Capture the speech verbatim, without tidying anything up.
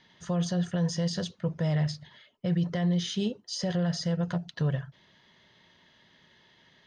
forces franceses properes, evitant així ser la seva captura.